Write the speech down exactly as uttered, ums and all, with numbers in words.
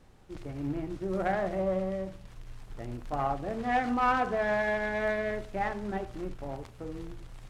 He came into her head, saying, Father and their mother can make me fall too.